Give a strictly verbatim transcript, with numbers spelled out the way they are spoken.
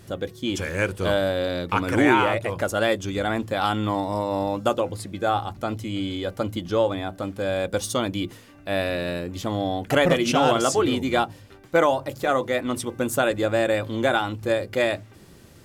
per chi certo. eh, come lui e, e Casaleggio chiaramente hanno dato la possibilità a tanti, a tanti giovani, a tante persone di eh, diciamo credere di nuovo nella politica. Però è chiaro che non si può pensare di avere un garante che